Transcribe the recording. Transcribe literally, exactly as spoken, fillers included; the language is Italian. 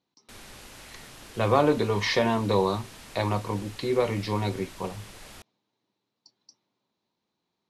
La valle dello Shenandoah è una produttiva regione agricola.